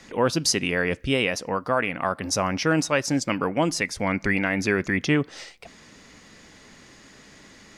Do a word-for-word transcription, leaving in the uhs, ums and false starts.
or a subsidiary of P A S or Guardian. Arkansas Insurance License Number one six one three nine zero three two.